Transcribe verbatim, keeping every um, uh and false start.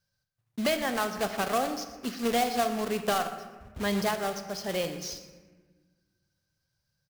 Venen els gafarrons i floreix el morritort, menjar dels passerells.